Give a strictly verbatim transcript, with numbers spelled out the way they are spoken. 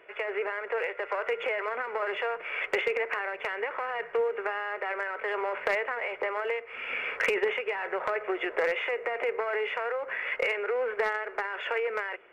مرکزی و همینطور ارتفاعات کرمان هم بارش‌ها به شکل پراکنده خواهد بود و در مناطق مستعد هم احتمال خیزش گرد و خاک وجود داره. شدت بارش‌ها رو امروز در بخش‌های مرکزی